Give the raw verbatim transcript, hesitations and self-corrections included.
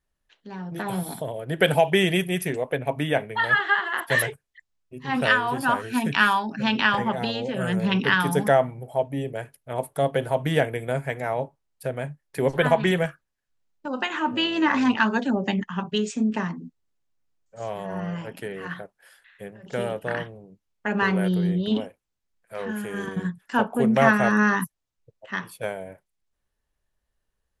แล้วนี่แต่ อ๋อนี่เป็นฮ็อบบี้นี่นี่ถือว่าเป็นฮ็อบบี้อย่างหนึ่งไหมใช่ไหม ที่แฮงที่ใช้ที่ใช้ เอาท์เนาะแฮงเอาท์แฮงเอา แฮท์ฮอบบี้งเอาท์เออถือเป็นแฮงเป็นกิเอาท์จกรรมฮ็อบบี้ไหมนะครับก็เป็นฮ็อบบี้อย่างหนึ่งนะแฮงเอาท์ใช่ไหมถือว่าเป็นใช่ฮ็อบบี้ไหมถือว่าเป็นฮอบอ๋อ บี้นะแฮงเอาท์ก็ถือว่าเป็นฮอบบี้เช่นกันอ๋อใช่โอเคค่ะครับเห็นโอเคก็ต้อค่ะงประมาณนีดูแลตัวเอง้ด้วยโอค่ะเคขอบขอบคุณมากคุณค่ะครับค่ะที่แชร์